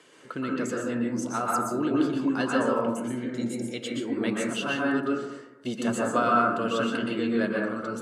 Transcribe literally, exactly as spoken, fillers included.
angekündigt, dass er in den U S A sowohl im Kino als auch auf dem Streamingdienst H B O Max erscheinen wird. Wie das aber in Deutschland geregelt werden konnte,